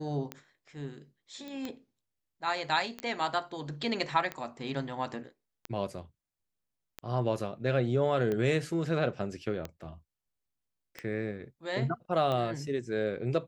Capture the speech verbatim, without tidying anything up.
그 시, 나의 나이대마다 또 느끼는 게 다를 것 같아, 이런 영화들은. 맞아. 아, 맞아. 내가 이 영화를 왜 스물세 살에 봤는지 기억이 났다. 그 왜? 응답하라 음, 시리즈, 응답